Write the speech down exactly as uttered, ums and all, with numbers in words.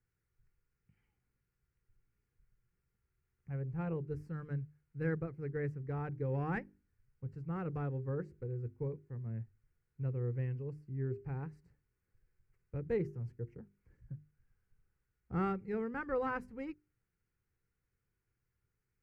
I've entitled this sermon, "There But for the Grace of God Go I," which is not a Bible verse, but is a quote from a, another evangelist years past, but based on Scripture. um, you'll remember last week,